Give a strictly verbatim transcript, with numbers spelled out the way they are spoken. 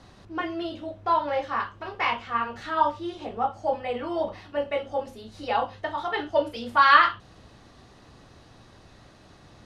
มันมีทุกตรงเลยค่ะตั้งแต่ทางเข้าที่เห็นว่าพรมในรูปมันเป็นพรมสีเขียวแต่พอเขาเป็นพรมสีฟ้า